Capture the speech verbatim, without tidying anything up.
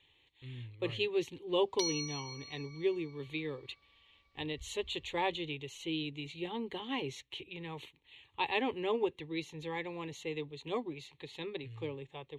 Mm, but right. he was locally known and really revered. And it's such a tragedy to see these young guys, you know, I, I don't know what the reasons are. I don't want to say there was no reason, because somebody mm. clearly thought there